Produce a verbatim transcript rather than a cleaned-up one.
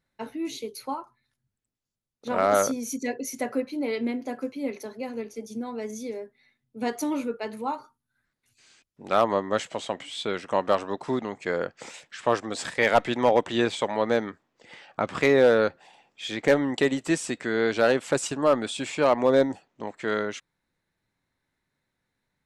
rue chez toi. Genre, ah. si, si, ta, si ta copine, elle, même ta copine, elle te regarde, elle te dit non, vas-y, euh, va-t'en, je veux pas te voir. Non, moi, moi je pense en plus, je gamberge beaucoup, donc euh, je pense que je me serais rapidement replié sur moi-même. Après, euh, j'ai quand même une qualité, c'est que j'arrive facilement à me suffire à moi-même. Donc, euh, je